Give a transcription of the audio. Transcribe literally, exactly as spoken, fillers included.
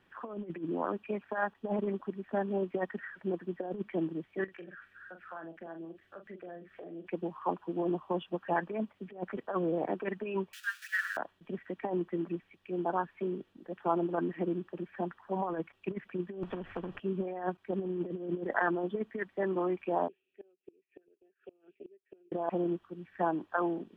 كون بينو كيفاش مهرين كل سنة جاك الخدمة بجاري كمبرس يرجع خانة كانوا أبدا يعني كبو خالقون خوش بكاردين جاك الأوي أقربين درست كانت درست كين براسي دفعنا من مهرين كل سنة كومالك درست زود درست كيها كمن دليل الأعمى جيت يبدأ بويكا راهن كل سنة أو